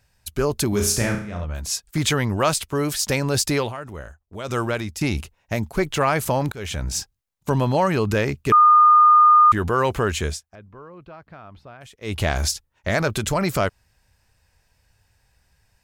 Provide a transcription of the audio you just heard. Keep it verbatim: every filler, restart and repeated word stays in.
It's built to withstand the elements, featuring rust-proof stainless steel hardware, weather-ready teak, and quick-dry foam cushions. For Memorial Day, get your Burrow purchase at burrow dot com slash A cast and up to twenty-five